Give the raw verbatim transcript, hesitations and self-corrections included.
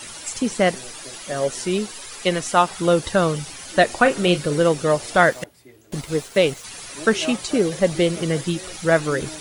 He said, "Elsie," in a soft, low tone that quite made the little girl start into his face, for she too had been in a deep reverie.